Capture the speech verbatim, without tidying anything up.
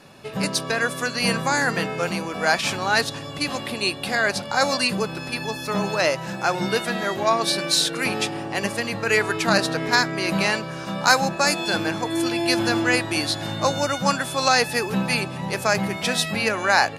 It's better for the environment, Bunny would rationalize. People can eat carrots. I will eat what the people throw away. I will live in their walls and screech, and if anybody ever tries to pat me again, I will bite them and hopefully give them rabies. Oh, what a wonderful life it would be if I could just be a rat.